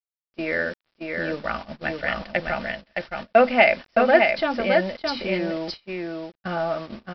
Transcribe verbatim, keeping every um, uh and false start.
steer steer you wrong, my you friend. Wrong, I promise. I promise. Okay, so okay. let's jump so in let's jump to um,